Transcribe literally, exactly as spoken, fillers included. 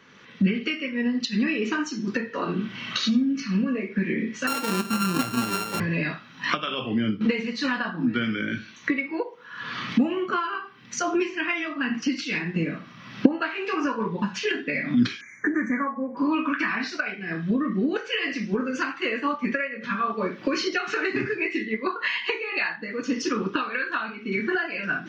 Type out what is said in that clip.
낼 때 되면은 전혀 예상치 못했던 긴 장문의 글을 써보는 상황이에요. 하다가 보면. 네, 제출하다 보면. 네네. 그리고 뭔가 서밋을 하려고 하는데 제출이 안 돼요. 뭔가 행정적으로 뭐가 틀렸대요. 근데 제가 뭐 그걸 그렇게 알 수가 있나요? 뭐를 뭐 틀렸는지 모르는 상태에서 데드라인을 당하고 있고 심장 소리도 크게 들리고 해결이 안 되고 제출을 못하고 이런 상황이 되게 흔하게 일어납니다.